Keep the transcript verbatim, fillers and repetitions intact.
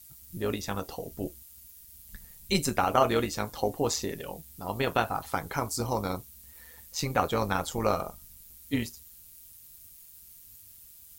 刘礼香的头部，一直打到刘礼香头破血流，然后没有办法反抗之后呢，星岛就拿出了御